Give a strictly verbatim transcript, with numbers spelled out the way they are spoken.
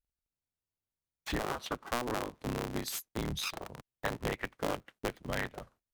She also co-wrote the movie's theme song, "And Make It Good" with Maida.